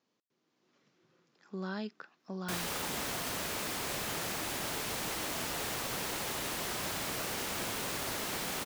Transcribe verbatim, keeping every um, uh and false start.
лайк лайк